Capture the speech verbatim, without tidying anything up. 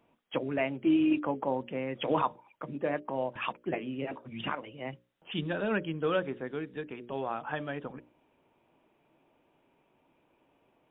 做靚啲嗰個嘅組合，咁都係一個合理嘅一個預測嚟嘅。前日咧，我哋見到咧，其實嗰啲都幾多啊，係咪同